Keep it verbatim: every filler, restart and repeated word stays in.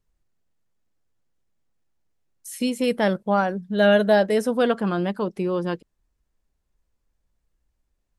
Sí, sí, tal cual. La verdad, eso fue lo que más me cautivó. O sea,